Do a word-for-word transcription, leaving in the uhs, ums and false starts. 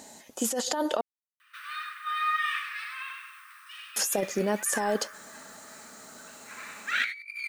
Dieser Standort seit jener Zeit